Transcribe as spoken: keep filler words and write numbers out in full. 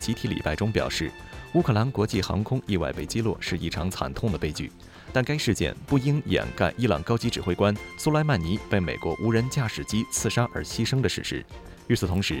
集体礼拜中表示，乌克兰国际航空意外被击落是一场惨痛的悲剧，但该事件不应掩盖伊朗高级指挥官苏莱曼尼被美国无人驾驶机刺杀而牺牲的事实。与此同时，